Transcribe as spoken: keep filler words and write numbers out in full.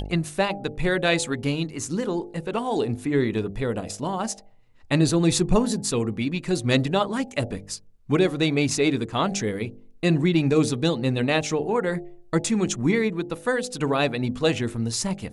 In fact, the paradise regained is little, if at all, inferior to the paradise lost, and is only supposed so to be because men do not like epics, whatever they may say to the contrary, and reading those of Milton in their natural order, are too much wearied with the first to derive any pleasure from the second.